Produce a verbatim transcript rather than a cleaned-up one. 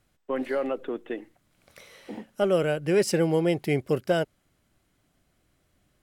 Buongiorno a tutti. Allora, deve essere un momento importante.